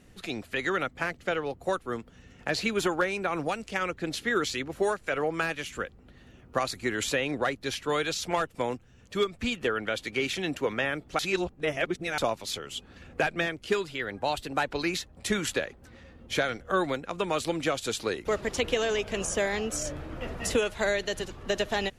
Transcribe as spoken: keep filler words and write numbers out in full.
figure in a packed federal courtroom as he was arraigned on one count of conspiracy before a federal magistrate. Prosecutors saying Wright destroyed a smartphone to impede their investigation into a man officers. That man killed here in Boston by police Tuesday. Shannon Irwin of the Muslim Justice League. We're particularly concerned to have heard that the defendant